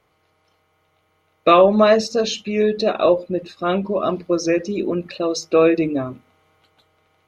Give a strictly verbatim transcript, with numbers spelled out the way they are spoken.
Baumeister spielte auch mit Franco Ambrosetti und Klaus Doldinger.